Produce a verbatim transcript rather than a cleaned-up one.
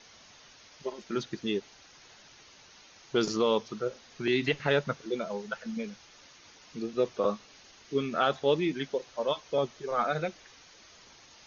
باخد فلوس كتير. بالظبط، ده دي, دي حياتنا كلنا او ده حلمنا. بالظبط اه. تكون قاعد فاضي ليك وقت فراغ تقعد فيه مع اهلك.